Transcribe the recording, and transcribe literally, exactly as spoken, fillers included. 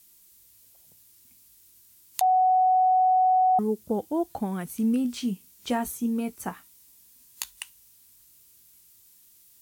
Àròpọ̀ ọ̀kan àti méjì já sí mẹ́ta.